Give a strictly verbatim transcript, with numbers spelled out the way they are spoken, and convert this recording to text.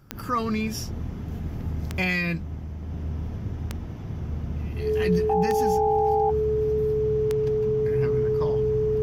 cronies, and I, this is